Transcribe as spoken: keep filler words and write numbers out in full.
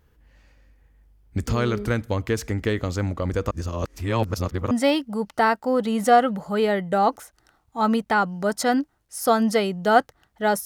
Ni Tyler mm. Trent vaan kesken keikan sen mukaan, mitä tahti saa. Sanjay Guptako reservoir dogs, Amitabh Bachchan, Sanjay Dutt raw